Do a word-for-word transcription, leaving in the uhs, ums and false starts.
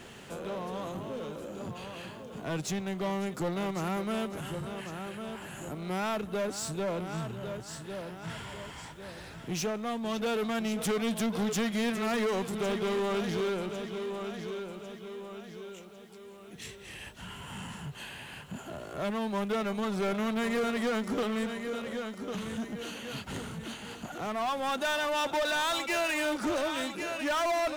هرچی نگاه میکنم همه مرد دست دار. انشالله مادر من اینطوری تو کوچه گیر نیفتاده باشه. انا مادر ما زنونه گرگن کنید، انا مادر ما بلند گرگن کنید. جوان